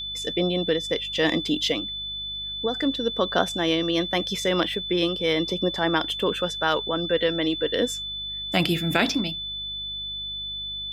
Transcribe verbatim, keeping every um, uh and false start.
of Indian Buddhist literature and teaching. Welcome to the podcast, Naomi, and thank you so much for being here and taking the time out to talk to us about One Buddha, Many Buddhas. Thank you for inviting me.